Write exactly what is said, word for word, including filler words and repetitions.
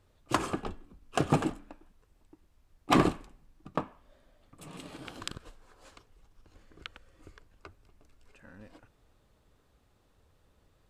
Turn it.